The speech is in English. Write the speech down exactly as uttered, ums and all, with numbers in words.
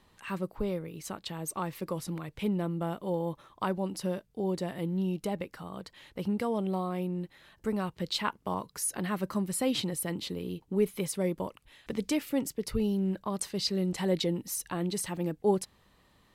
have a query such as I've forgotten my PIN number or I want to order a new debit card, they can go online, bring up a chat box and have a conversation essentially with this robot. But the difference between artificial intelligence and just having a auto